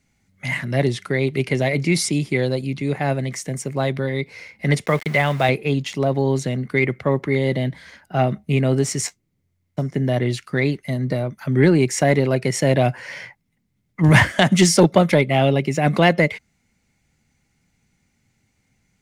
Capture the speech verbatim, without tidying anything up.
Man, that is great because I do see here that you do have an extensive library and it's broken down by age levels and grade appropriate. And, um, you know, this is something that is great. And uh, I'm really excited. Like I said, uh, I'm just so pumped right now. Like I said, I'm glad that